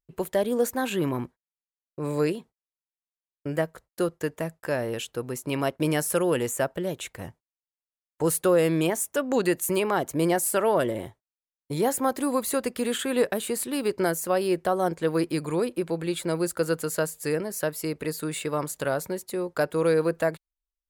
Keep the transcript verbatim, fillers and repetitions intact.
и повторила с нажимом. «Вы? Да кто ты такая, чтобы снимать меня с роли, соплячка? Пустое место будет снимать меня с роли. Я смотрю, вы все-таки решили осчастливить нас своей талантливой игрой и публично высказаться со сцены со всей присущей вам страстностью, которую вы так